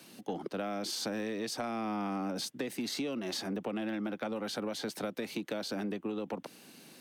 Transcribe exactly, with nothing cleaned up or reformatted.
Tras eh, esas decisiones de poner en el mercado reservas estratégicas de crudo por